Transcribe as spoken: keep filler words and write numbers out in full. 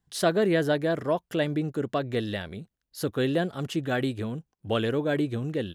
सागर ह्या जाग्यार rock climbing करपाक गेल्ले आमी, सकयल्ल्यान आमची गाडी घेवन, बॉलेरो गाडी घेवन गेल्ले.